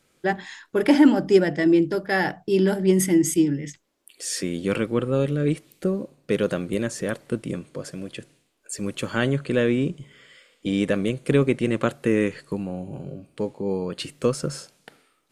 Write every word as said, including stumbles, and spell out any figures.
porque es emotiva también, toca hilos bien sensibles. Sí, yo recuerdo haberla visto, pero también hace harto tiempo, hace muchos, hace muchos años que la vi. Y también creo que tiene partes como un poco chistosas.